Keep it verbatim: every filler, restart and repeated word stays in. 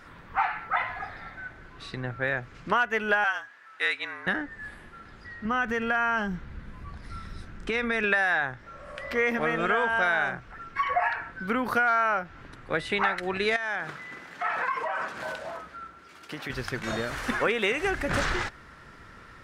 شنو فيها؟ ما تلا يا جنة ما تلا كاملة كاملة بروخة بروخة وشينا كوليا ¿Qué chucha se culia? Oye, ¿le digo el cachete?